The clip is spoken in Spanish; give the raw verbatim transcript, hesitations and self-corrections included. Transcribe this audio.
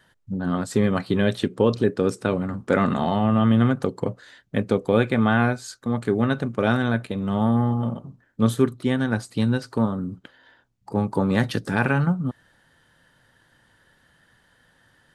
No, sí me imagino de Chipotle, todo está bueno, pero no, no, a mí no me tocó. Me tocó de que más, como que hubo una temporada en la que no, no surtían a las tiendas con, con comida chatarra, ¿no?